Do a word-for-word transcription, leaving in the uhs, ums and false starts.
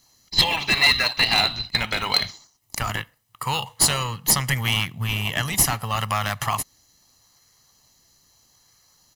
solve the need that they had in a better way. Got it. Cool. So something we, we at least talk a lot about at Profit